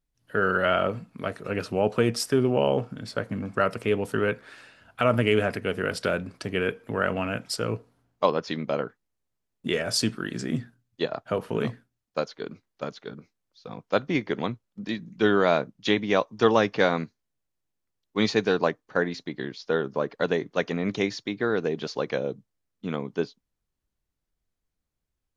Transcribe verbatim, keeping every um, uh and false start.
or uh, like I guess wall plates through the wall, so I can route the cable through it. I don't think I would have to go through a stud to get it where I want it. So Oh, that's even better. yeah, super easy. Yeah. Hopefully. No, that's good. That's good. So that'd be a good one. The- They're uh J B L. They're like um when you say they're like party speakers, they're like are they like an in-case speaker or are they just like a you know this